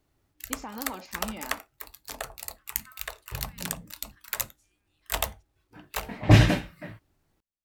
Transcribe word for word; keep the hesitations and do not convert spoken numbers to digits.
你想的好长远啊。